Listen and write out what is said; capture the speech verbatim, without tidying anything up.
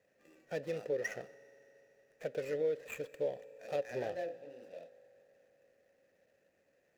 один Пуруша. Это живое существо, атма.